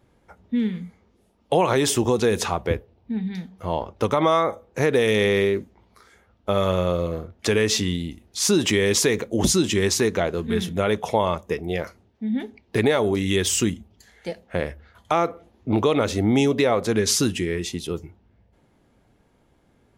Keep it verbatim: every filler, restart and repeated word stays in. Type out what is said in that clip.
嗯，我开始思考这个差别。嗯嗯，哦，就感觉迄个呃，一个是视觉世界，有视觉世界就袂顺咱咧看电影。嗯哼，电影有伊诶水。对。嘿，啊，毋过若是瞄掉这个视觉诶时阵，